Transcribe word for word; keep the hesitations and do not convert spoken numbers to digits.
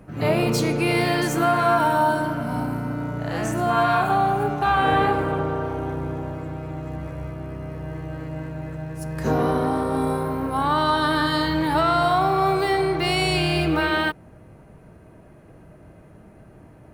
Nature gives love as lullaby. So come on home and be my